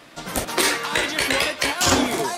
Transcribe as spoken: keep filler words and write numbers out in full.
I just want to tell you.